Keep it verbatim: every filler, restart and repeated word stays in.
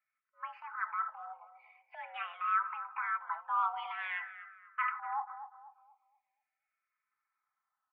ไม่ใช่ความรักคุณส่วนใหญ่แล้วเป็นการเหมือนรอเวลาปะทุ